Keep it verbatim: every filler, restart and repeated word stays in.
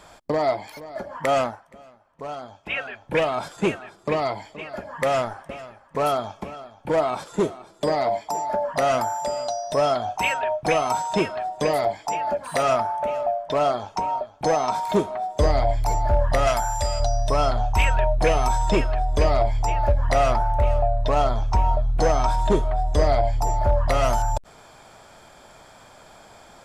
Bruh, bruh, bruh, bruh, bruh, bruh, bruh, bruh, bruh, bruh, bruh, bruh, bruh, bruh, bruh, bruh, bruh, bruh, bruh, bruh, bruh, bruh, bruh, bruh, bruh.